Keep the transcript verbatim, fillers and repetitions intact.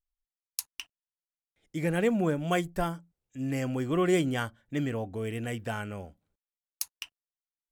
igana rĩmwe maita na ĩmwe igũrũ rĩa inya nĩ mĩrongo ĩrĩ na ithano.